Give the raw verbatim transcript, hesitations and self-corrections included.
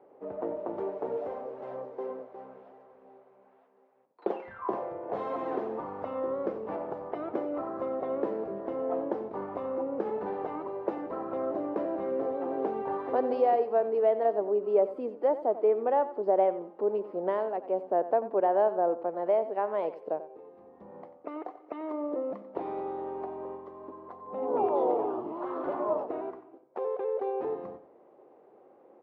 Bon dia i bon divendres. Avui, dia sis de setembre, posarem punt i final a aquesta temporada del Penedès Gamma Extra.